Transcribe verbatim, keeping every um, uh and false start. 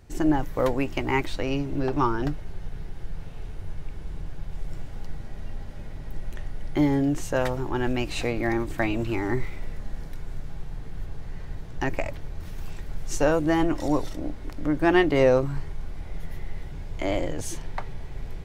It's enough where we can actually move on. And so I want to make sure you're in frame here. Okay, so then what we're gonna do is